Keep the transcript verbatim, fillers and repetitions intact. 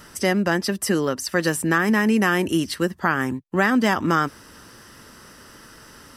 stem bunch of tulips for just nine ninety-nine each with Prime. Round out mom.